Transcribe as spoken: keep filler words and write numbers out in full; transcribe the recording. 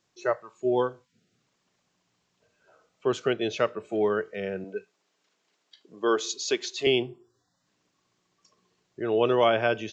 chapter four. First Corinthians chapter four and verse sixteen. You're going to wonder why I had you